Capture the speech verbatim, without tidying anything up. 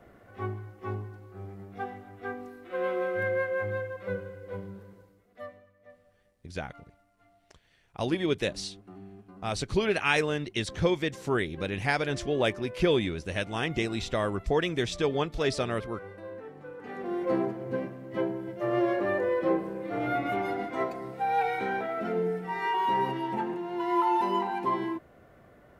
Exactly. I'll leave you with this. Uh, secluded island is COVID-free, but inhabitants will likely kill you, is the headline. Daily Star reporting there's still one place on Earth where...